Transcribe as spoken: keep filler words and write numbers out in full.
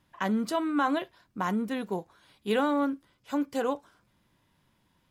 안전망을 만들고 이런 형태로